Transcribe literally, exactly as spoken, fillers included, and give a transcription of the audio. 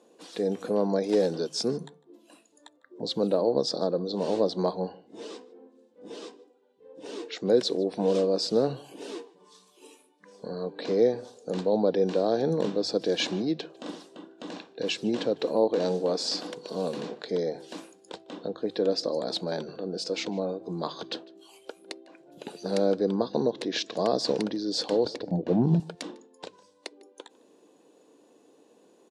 Den können wir mal hier hinsetzen. Muss man da auch was? Ah, da müssen wir auch was machen. Schmelzofen oder was, ne? Okay, dann bauen wir den da hin. Und was hat der Schmied? Der Schmied hat auch irgendwas. Ah, okay. Dann kriegt er das da auch erstmal hin. Dann ist das schon mal gemacht. Äh, wir machen noch die Straße um dieses Haus drumherum.